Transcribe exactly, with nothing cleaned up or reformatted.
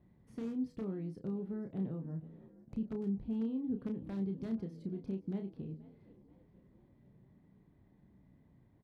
Same stories over and over. People in pain who couldn't find a dentist who would take Medicaid.